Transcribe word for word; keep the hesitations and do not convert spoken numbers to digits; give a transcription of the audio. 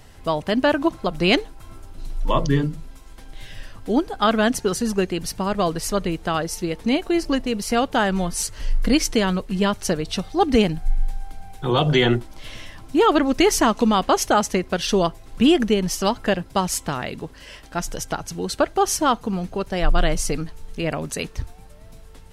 Valtenbergu. Labdien! Labdien! Un ar Ventspils izglītības pārvaldes vadītājas vietnieku izglītības jautājumos Kristiānu Jaceviču. Labdien! Labdien! Jā, varbūt iesākumā pastāstīt par šo piekdienas vakara pastaigu. Kas tas tāds būs par pasākumu un ko tajā varēsim ieraudzīt?